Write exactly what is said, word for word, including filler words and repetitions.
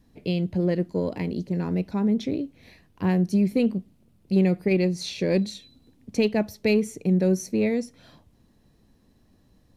in political and economic commentary. Um, do you think, you know, creatives should take up space in those spheres?